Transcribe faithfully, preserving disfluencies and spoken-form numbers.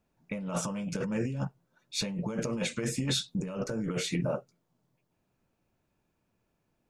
En la zona intermedia se encuentran especies de alta diversidad.